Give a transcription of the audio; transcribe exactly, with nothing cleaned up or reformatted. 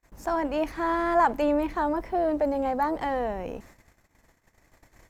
สวัสดีค่ะหลับดีไหมคะเมื่อคืนเป็นยังไงบ้างเอ่ย